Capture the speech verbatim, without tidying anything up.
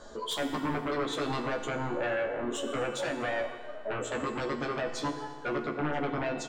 শান্তিপূর্ণ পরিবেশে নির্বাচন অনুষ্ঠিত হচ্ছে। আমরা সবাই নিবেদন রাখছি যাতে কোনোভাবে কোনো